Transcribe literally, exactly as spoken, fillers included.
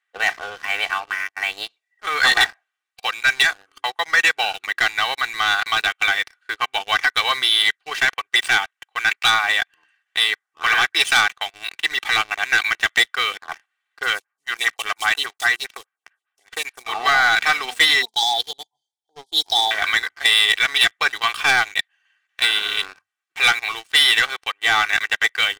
หรือแบบเออใครไปเอามาอะไรอย่างนี้เออไอ้ผลอันเนี้ยเขาก็ไม่ได้บอกเหมือนกันนะว่ามันมามาจากอะไรคือเขาบอกว่าถ้าเกิดว่ามีผู้ใช้ผลปีศาจคนนั้นตายอ่ะไอ้ผลไม้ปีศาจของที่มีพลังอันนั้นน่ะมันจะไปเกิดเกิดอยู่ในผลไม้ที่อยู่ใกล้ที่สุดเช่นสมมติว่าถ้าลูฟี่ตายใช่ไหมลูฟี่ตายมันไอ้แล้วมีแอปเปิลอยู่ข้างๆเนี่ยไอ้พลังของลูฟี่ก็คือผลยาเนี่ยมันจะไปเกิด